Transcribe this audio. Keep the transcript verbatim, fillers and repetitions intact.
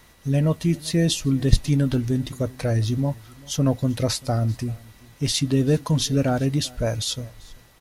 Le notizie sul destino del ventiquattresimo sono contrastanti e si deve considerare disperso.